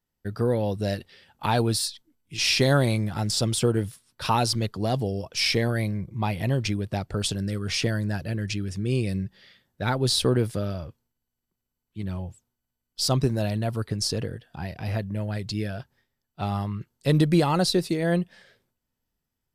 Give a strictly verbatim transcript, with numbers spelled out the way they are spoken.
a girl that I was sharing on some sort of cosmic level, sharing my energy with that person, and they were sharing that energy with me. And that was sort of a, you know, something that I never considered. I, I had no idea. Um, and to be honest with you, Aaron,